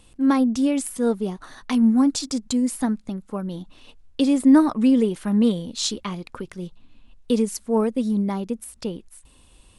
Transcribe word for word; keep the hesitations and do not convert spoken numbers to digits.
My dear Sylvia, I want you to do something for me. It is not really for me, she added quickly. It is for the United States.